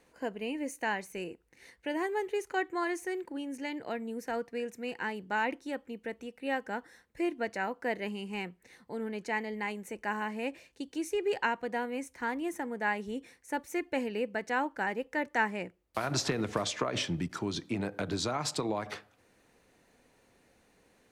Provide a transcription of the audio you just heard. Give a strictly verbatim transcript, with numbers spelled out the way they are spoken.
खबरें विस्तार से। प्रधानमंत्री स्कॉट मॉरिसन क्वींसलैंड और न्यू साउथ वेल्स में आई बाढ़ की अपनी प्रतिक्रिया का फिर बचाव कर रहे हैं। उन्होंने चैनल नाइन से कहा है कि किसी भी आपदा में स्थानीय समुदाय ही सबसे पहले बचाव कार्य करता है। I understand the frustration because in a, a disaster like